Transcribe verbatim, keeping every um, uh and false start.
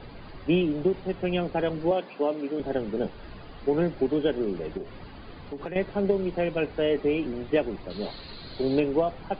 미 인도태평양 사령부와 주한미군 사령부는 오늘 보도자료를 내고 북한의 탄도미사일 발사에 대해 인지하고 있다며 동맹과